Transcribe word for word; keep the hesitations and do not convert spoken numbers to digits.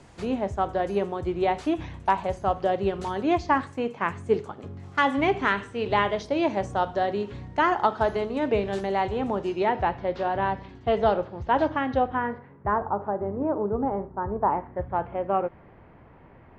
حسابداری مدیریتی و حسابداری مالی شخصی تحصیل کنید. هزینه تحصیل در رشته حسابداری در آکادمی بین‌المللی مدیریت و تجارت هزار و پانصد و پنجاه و پنج، در آکادمی علوم انسانی و اقتصاد هزار